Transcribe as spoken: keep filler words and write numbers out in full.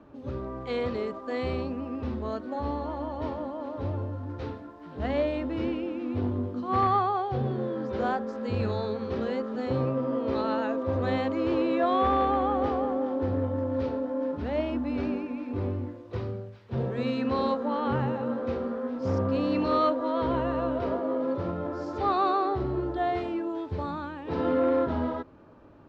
anything but love, baby, 'cause that's the only thing I've plenty of. Baby, dream a while, scheme a while, someday you'll find